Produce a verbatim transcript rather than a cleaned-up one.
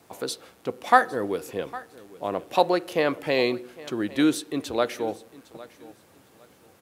office to partner with him on a public campaign to reduce intellectual